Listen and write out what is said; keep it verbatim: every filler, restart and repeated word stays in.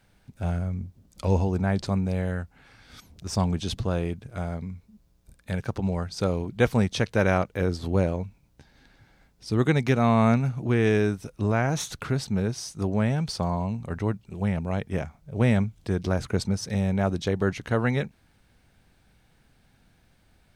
Um, Oh Holy Night's on there, the song we just played, um, and a couple more. So definitely check that out as well. So we're going to get on with Last Christmas, the Wham song, or George, Wham, right? Yeah, Wham did Last Christmas, and now the Jaybirds are covering it.